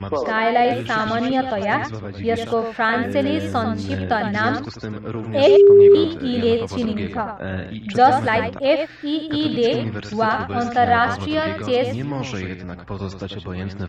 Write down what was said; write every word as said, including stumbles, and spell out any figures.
कायलाई सामान्यतया यसको फ्रान्सेली संक्षिप्त नाम एफईई ले चिनिन्छ, जसलाई एफईई डे वा अन्तर्राष्ट्रिय चेस